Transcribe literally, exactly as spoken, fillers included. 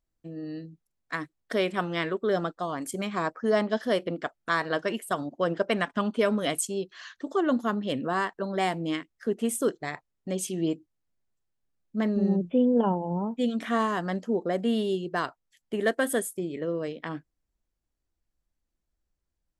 อืมอะเคยทำงานลูกเรือมาก่อนใช่ไหมคะเพื่อนก็เคยเป็นกัปตันแล้วก็อีกสองคนก็เป็นนักท่องเที่ยวมืออาชีพทุกคนลงความเห็นว่าโรงแรมเนี้ยคือที่สุดละในชีวิตมันโอ้จริงเหรอจริงค่ะมันถูกและดีแบบดีเลิศประเสริฐศรีเลยอะ